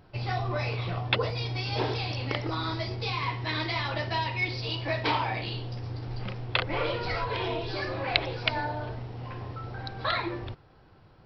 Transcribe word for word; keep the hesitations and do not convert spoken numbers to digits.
Rachel, Rachel, wouldn't it be a shame if Mom and Dad found out about your secret party? Rachel, Rachel, Rachel. Fun.